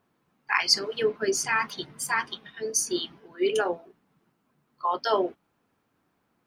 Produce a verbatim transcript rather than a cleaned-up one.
大嫂要去沙田沙田鄉事會路嗰度